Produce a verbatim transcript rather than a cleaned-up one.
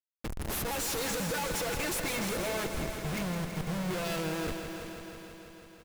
Flush is about to instigate the, the, uh,